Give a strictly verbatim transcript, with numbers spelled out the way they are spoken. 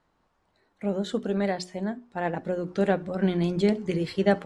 Rodó su primera escena para la productora Burning Angel dirigida por